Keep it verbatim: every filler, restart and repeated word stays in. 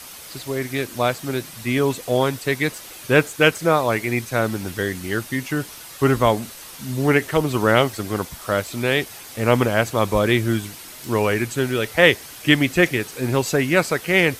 It's just a way to get last minute deals on tickets. That's that's not like any time in the very near future. But if I, when it comes around, because I'm going to procrastinate, and I'm going to ask my buddy who's related to him, be like, hey, give me tickets. And he'll say, yes, I can.